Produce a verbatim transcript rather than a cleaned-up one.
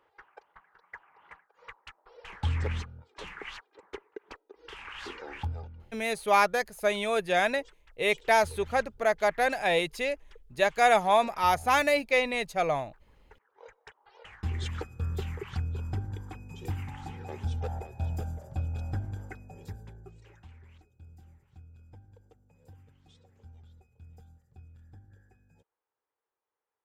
मे स्वादक संयोजन एकटा सुखद प्रकटन अछि जकर हम आशा नहि कयने छलहुँ।